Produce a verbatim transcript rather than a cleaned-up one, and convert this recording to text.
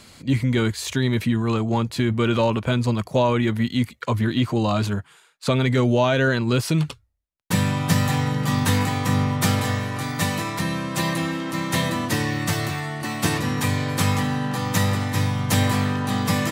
You can go extreme if you really want to, but it all depends on the quality of your, e of your equalizer. So I'm going to go wider and listen.